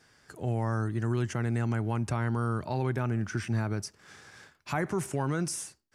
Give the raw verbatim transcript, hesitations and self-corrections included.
or, you know, really trying to nail my one timer all the way down to nutrition habits. High performance